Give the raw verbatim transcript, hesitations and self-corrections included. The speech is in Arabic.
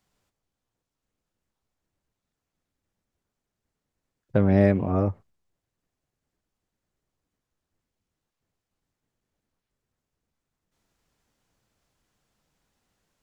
تمام اه.